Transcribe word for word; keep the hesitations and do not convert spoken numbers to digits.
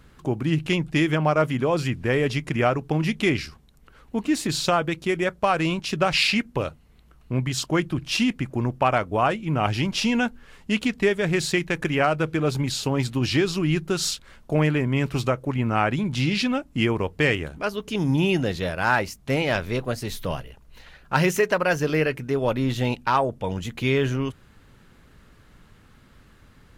Descobrir quem teve a maravilhosa ideia de criar o pão de queijo. O que se sabe é que ele é parente da chipa, um biscoito típico no Paraguai e na Argentina, e que teve a receita criada pelas missões dos jesuítas com elementos da culinária indígena e europeia. Mas o que Minas Gerais tem a ver com essa história? A receita brasileira que deu origem ao pão de queijo